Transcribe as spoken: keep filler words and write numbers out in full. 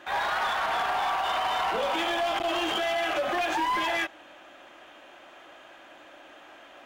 Well, give it up for this band, the freshest band.